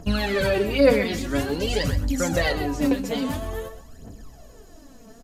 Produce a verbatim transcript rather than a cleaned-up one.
Here is Renita from Bad News Entertainment.